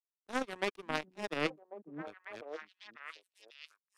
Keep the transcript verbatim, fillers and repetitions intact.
Now you're making my headache.